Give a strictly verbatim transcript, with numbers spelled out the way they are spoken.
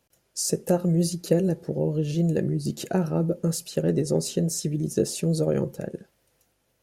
Cet art musical a pour origine la musique arabe inspirée des anciennes civilisations orientales.